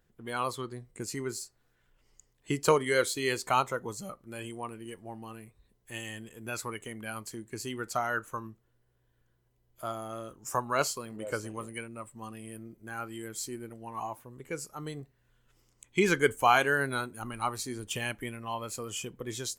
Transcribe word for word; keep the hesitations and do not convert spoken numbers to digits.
to be honest with you, because he was, he told U F C his contract was up and that he wanted to get more money, and, and that's what it came down to, because he retired from uh, from wrestling because wrestling. he wasn't getting enough money, and now the U F C didn't want to offer him because, I mean, he's a good fighter, and uh, I mean, obviously he's a champion and all that other shit, but he's just,